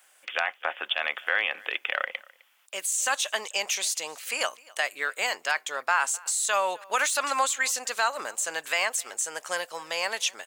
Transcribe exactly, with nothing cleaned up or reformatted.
exact pathogenic variant they carry. It's such an interesting field that you're in, Doctor Abbas. So what are some of the most recent developments and advancements in the clinical management